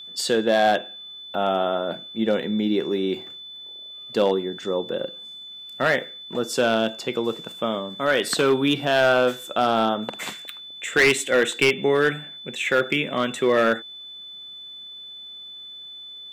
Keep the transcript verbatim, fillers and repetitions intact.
so that uh, you don't immediately dull your drill bit. All right, let's uh, take a look at the phone. All right, so we have um, traced our skateboard with Sharpie onto our